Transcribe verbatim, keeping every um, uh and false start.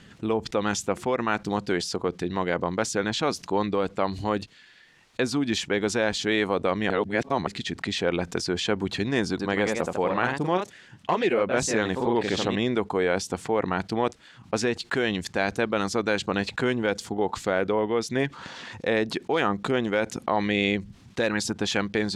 loptam ezt a formátumot, ő is szokott egy magában beszélni, és azt gondoltam, hogy ez úgyis még az első évad, ami egy kicsit kísérletezősebb, úgyhogy nézzük meg ezt a formátumot. Amiről beszélni fogok, és ami indokolja ezt a formátumot, az egy könyv. Tehát ebben az adásban egy könyvet fogok feldolgozni. Egy olyan könyvet, ami természetesen pénzügyi